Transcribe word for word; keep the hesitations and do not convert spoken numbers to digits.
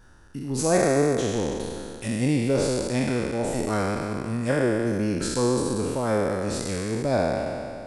It was like a world, and any vessel anchored off the island would never be exposed to the fire of this aerial battle.